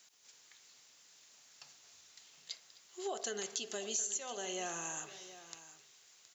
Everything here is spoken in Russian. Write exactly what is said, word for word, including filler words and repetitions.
Вот она типа веселая.